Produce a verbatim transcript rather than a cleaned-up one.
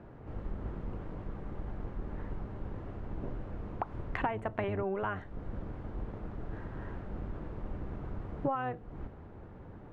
ใครจะไปรู้ล่ะว่า